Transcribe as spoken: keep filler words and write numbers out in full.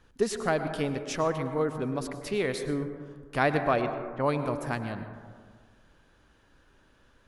This cry became the charging word for the musketeers who, guided by it, joined D'Artagnan.